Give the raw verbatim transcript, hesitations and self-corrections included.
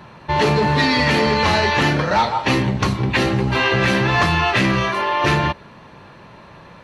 Like rock.